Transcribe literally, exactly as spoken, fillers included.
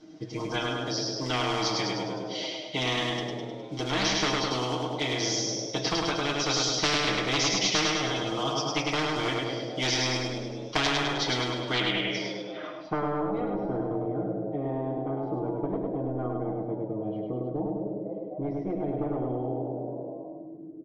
Getting them is not always visible. And the mesh tool is a tool that lets us take a basic shape and enhance the curve using point to gradient. So we have a circle here, and I've selected it, and now I'm going to click the mesh tool. You see I get a little